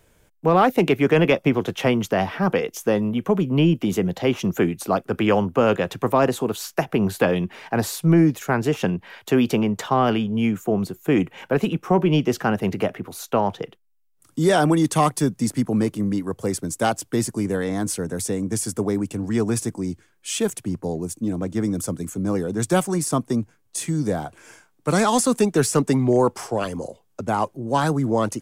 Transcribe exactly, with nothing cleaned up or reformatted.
Well, I think if you're going to get people to change their habits, then you probably need these imitation foods like the Beyond Burger to provide a sort of stepping stone and a smooth transition to eating entirely new forms of food. But I think you probably need this kind of thing to get people started. Yeah, and when you talk to these people making meat replacements, that's basically their answer. They're saying this is the way we can realistically shift people with, you know, by giving them something familiar. There's definitely something to that. But I also think there's something more primal about why we want to